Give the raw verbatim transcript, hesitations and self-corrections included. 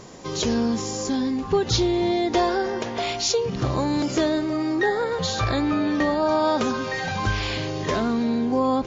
就算不值得，心痛怎么闪落？让我